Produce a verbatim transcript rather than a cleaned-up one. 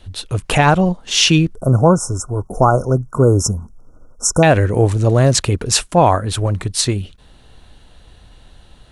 of cattle, sheep, and horses were quietly grazing, scattered over the landscape as far as one could see.